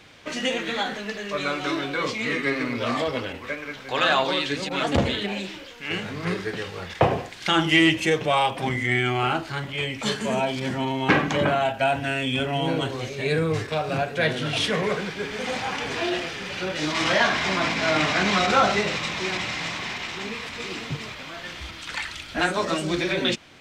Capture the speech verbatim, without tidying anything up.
Sanji Chepa Kunjima, Sanji Chepa, Yeroma, Jera, Dana, Yeroma, Yeroma, Tachi Show. Aku kan butuh